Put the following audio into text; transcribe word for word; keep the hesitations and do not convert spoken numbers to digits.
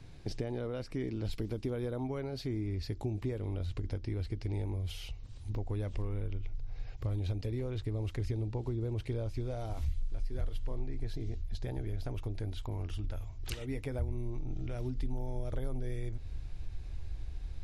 Este año la verdad es que las expectativas ya eran buenas y se cumplieron las expectativas que teníamos un poco ya por, el, por años anteriores, que vamos creciendo un poco y vemos que la ciudad la ciudad responde y que sí, este año bien, estamos contentos con el resultado. Todavía queda un la último arreón de